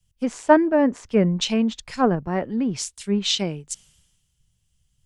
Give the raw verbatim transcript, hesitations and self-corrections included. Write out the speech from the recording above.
His sunburnt skin changed color by at least three shades.